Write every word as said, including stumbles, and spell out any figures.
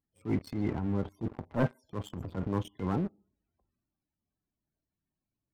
trwy ti am werthu popeth dros y bythefnos gyfan.